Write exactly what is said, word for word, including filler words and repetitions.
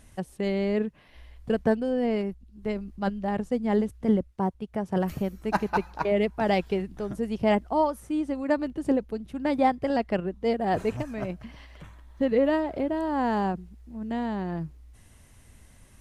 hacer, tratando de, de mandar señales telepáticas a la gente que te quiere para que entonces dijeran, oh, sí, seguramente se le ponchó una llanta en la carretera, déjame. Era, era una,